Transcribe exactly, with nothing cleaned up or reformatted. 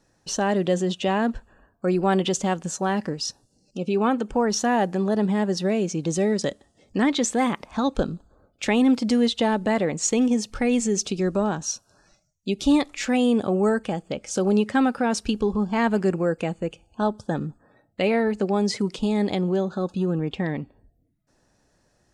Assad who does his job, or you want to just have the slackers? If you want the poor Assad, then let him have his raise. He deserves it. Not just that, help him. Train him to do his job better and sing his praises to your boss. You can't train a work ethic, so when you come across people who have a good work ethic, help them. They are the ones who can and will help you in return.